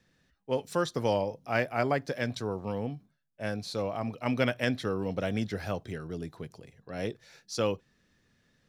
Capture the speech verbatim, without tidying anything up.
Well, first of all, I, I like to enter a room. And so I'm I'm gonna enter a room, but I need your help here really quickly, right? So